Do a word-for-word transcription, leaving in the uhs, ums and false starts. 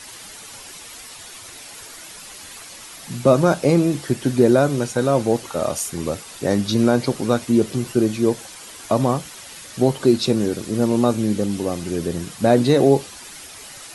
Bana en kötü gelen mesela vodka aslında. Yani cinden çok uzak bir yapım süreci yok. Ama vodka içemiyorum. İnanılmaz midemi bulandırıyor benim. Bence o